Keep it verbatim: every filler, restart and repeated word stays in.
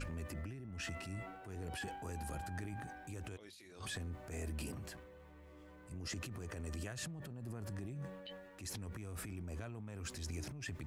με την πλήρη μουσική που έγραψε ο Edvard Grieg για το Ψεν Peer Gynt. Η μουσική που έκανε διάσημο τον Edvard Grieg και στην οποία οφείλει μεγάλο μέρος της διεθνούς επιτυχίας